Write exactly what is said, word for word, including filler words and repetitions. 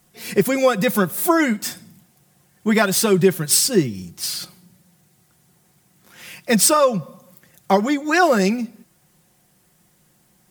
If we want different fruit, we got to sow different seeds. And so, are we willing